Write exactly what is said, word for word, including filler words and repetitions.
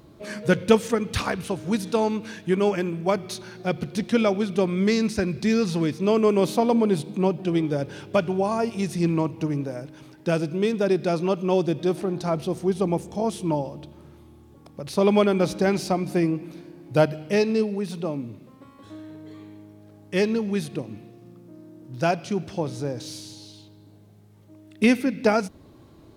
the different types of wisdom, you know, and what a particular wisdom means and deals with. No, no, no, Solomon is not doing that. But why is he not doing that? Does it mean that he does not know the different types of wisdom? Of course not. But Solomon understands something, that any wisdom, any wisdom that you possess, if it does